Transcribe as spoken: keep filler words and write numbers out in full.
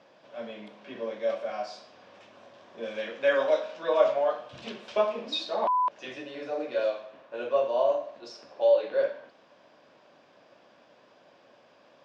I mean, people that go fast, you know, they, they realize more. Dude, fucking stop. Two C D Us on the go, and above all, just quality grip.